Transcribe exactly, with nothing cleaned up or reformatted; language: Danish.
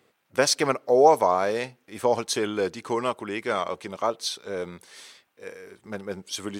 Hvad skal man overveje i forhold til de kunder og kollegaer og generelt, øh, man, man selvfølgelig